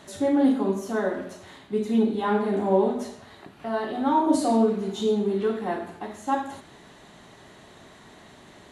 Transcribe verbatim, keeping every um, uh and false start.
Extremely concerned between young and old. Uh, in almost all of the genes we look at, except